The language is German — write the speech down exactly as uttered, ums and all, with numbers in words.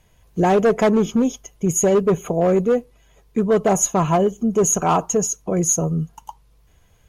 Leider kann ich nicht dieselbe Freude über das Verhalten des Rates äußern.